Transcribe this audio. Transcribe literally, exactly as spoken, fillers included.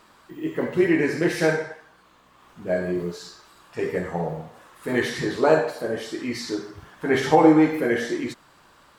he completed his mission, then he was taken home. Finished his Lent, finished the Easter, finished Holy Week, finished the Easter.